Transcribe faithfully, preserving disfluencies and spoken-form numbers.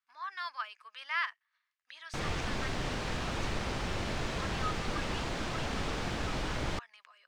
म नभएको बेला मेरो साथीमा पर्ने भयो।